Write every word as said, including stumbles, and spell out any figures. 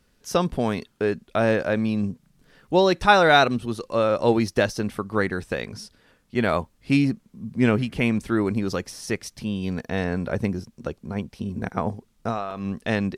At some point, it, I, I mean, well, like Tyler Adams was uh, always destined for greater things. You know, he, you know, he came through when he was like sixteen, and I think is like nineteen now. Um, and